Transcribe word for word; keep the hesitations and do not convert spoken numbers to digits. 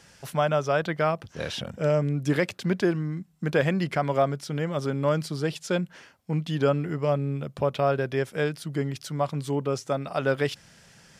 auf meiner Seite gab. Sehr schön. Ähm, direkt mit, dem, mit der Handykamera mitzunehmen, also in neun zu sechzehn und die dann über ein Portal der D F L zugänglich zu machen, so dass dann alle Rechte